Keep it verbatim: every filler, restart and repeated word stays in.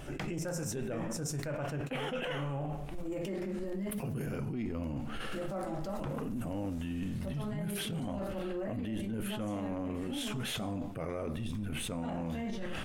Et ça, ça s'est, ça s'est fait à partir de quel moment ? Il y a quelques années. Oh ben, oui, en, il n'y a pas longtemps. Oh, non, du, dix-neuf cents, en dix-neuf cent soixante, par là, dix-neuf cents